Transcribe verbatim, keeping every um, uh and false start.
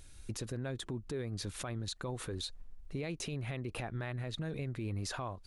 It's of the notable doings of famous golfers. The eighteen handicap man has no envy in his heart.